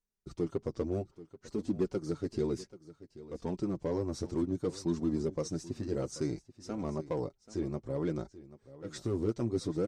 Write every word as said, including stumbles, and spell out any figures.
Только потому, что тебе так захотелось. Потом ты напала на сотрудников службы безопасности Федерации. Сама напала, целенаправленно. Так что в этом государстве